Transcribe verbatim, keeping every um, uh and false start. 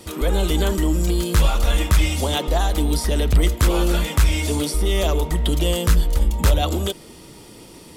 Renalina know me. When I die, they will celebrate me. They will say I was good to them, but I won't.